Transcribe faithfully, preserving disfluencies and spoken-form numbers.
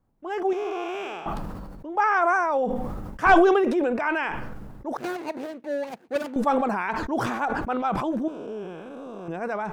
มึงให้กูมึงบ้าเปล่าข้าวกูยังไม่ได้กินเหมือนกันน่ะลูกค้าทำเพลงกูเวลากูฟังปัญหาลูกค้ามันมาพูดพูดเข้าใจปะ